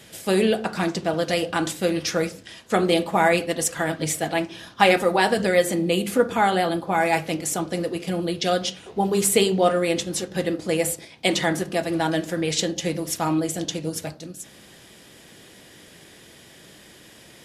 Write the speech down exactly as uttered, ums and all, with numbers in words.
full accountability and full truth from the inquiry that is currently sitting. However, whether there is a need for a parallel inquiry, I think, is something that we can only judge when we see what arrangements are put in place in terms of giving that information to those families and to those victims.